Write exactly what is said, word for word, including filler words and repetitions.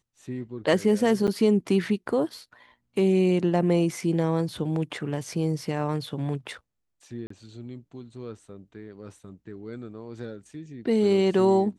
Sí, porque Gracias a allá, esos científicos, eh, la medicina avanzó mucho, la ciencia avanzó mucho. sí, eso es un impulso bastante, bastante bueno, ¿no? O sea, sí, sí, pero Pero sí,